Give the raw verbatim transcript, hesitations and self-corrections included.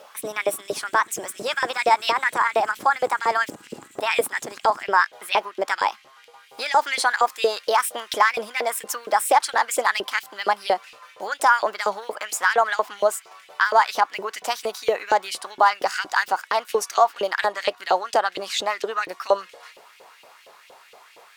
Hindernissen nicht schon warten zu müssen. Hier war wieder der Neandertaler, der immer vorne mit dabei läuft. Der ist natürlich auch immer sehr gut mit dabei. Hier laufen wir schon auf die ersten kleinen Hindernisse zu. Das zerrt schon ein bisschen an den Kräften, wenn man hier runter und wieder hoch im Slalom laufen muss. Aber ich habe eine gute Technik hier über die Strohballen gehabt. Einfach einen Fuß drauf und den anderen direkt wieder runter. Da bin ich schnell drüber gekommen.